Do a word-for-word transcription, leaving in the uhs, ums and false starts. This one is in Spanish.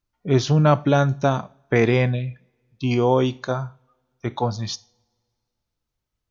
Es una planta perenne, dioica, de consistencia